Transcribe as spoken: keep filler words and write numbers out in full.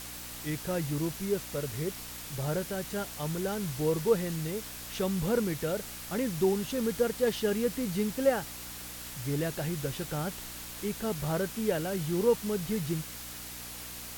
एका युरोपीय स्पर्धेत भारताच्या अमलान बोर्गोहेनने शंभर मीटर आणि दोनशे मीटरच्या शर्यती जिंकल्या. गेल्या काही दशकांत एका भारतीयाला युरोपमध्ये जिंक